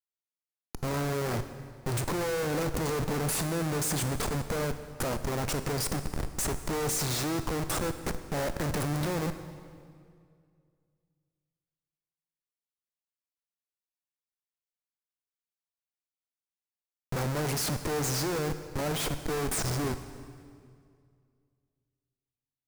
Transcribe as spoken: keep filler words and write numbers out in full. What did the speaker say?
Euh, et du coup, euh, là, pour, pour la finale, si je ne me trompe pas, enfin, pour la Champions League, c'est P S G contre euh, Inter Milan, non? Bah, moi, je suis P S G, hein. Moi, je suis P S G.